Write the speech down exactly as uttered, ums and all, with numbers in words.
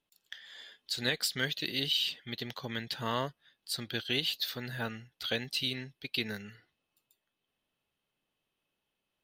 Zunächst möchte ich mit dem Kommentar zum Bericht von Herrn Trentin beginnen.